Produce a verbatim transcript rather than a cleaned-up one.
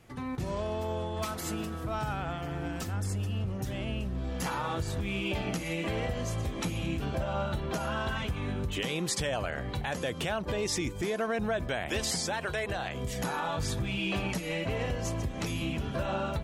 Oh, I've seen fire and I've seen rain. How sweet it is to be loved by you. James Taylor at the Count Basie Theater in Red Bank this Saturday night. How sweet it is to be loved.